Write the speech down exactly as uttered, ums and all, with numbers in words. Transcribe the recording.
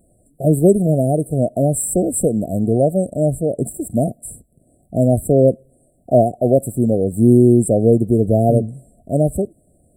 I was reading one article and I saw a certain angle of it, and I thought, it's just nuts. And I thought, uh, I watched a few more reviews, I read a bit about it, and I thought,